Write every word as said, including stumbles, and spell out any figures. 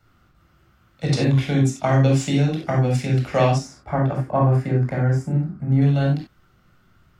It includes Arborfield, Arborfield Cross, part of Arborfield Garrison, Newland,